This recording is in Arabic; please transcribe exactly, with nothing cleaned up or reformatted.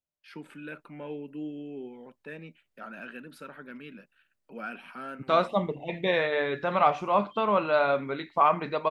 شوف لك موضوع تاني، يعني اغاني بصراحه جميله، والحان انت و... اصلا بتحب تامر عاشور اكتر ولا ليك في عمرو دياب